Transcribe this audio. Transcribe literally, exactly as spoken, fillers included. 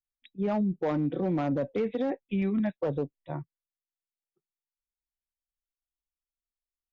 Hi ha un pont romà de pedra i un aqüeducte.